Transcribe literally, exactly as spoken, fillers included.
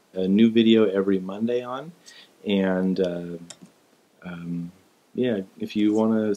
a new video every Monday on, and uh, um, yeah, if you want to